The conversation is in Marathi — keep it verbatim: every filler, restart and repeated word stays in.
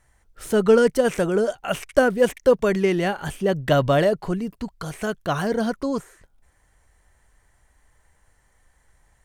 सगळंच्या सगळं अस्ताव्यस्त पडलेल्या असल्या गबाळ्या खोलीत तू कसा काय राहतोस?